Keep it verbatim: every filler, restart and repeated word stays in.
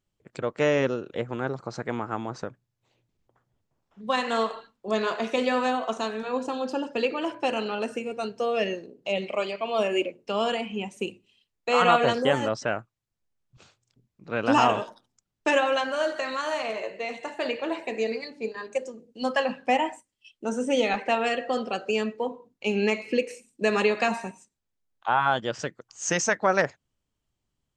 Creo que el- es una de las cosas que más amo hacer. Bueno, bueno, es que yo veo, o sea, a mí me gustan mucho las películas, pero no le sigo tanto el, el rollo como de directores y así. No, Pero no, te hablando entiendo, o de, sea, relajado. claro, pero hablando del tema de, de estas películas que tienen el final que tú no te lo esperas, no sé si llegaste a ver Contratiempo en Netflix de Mario Casas. Ah, yo sé, cu- sí sé cuál es.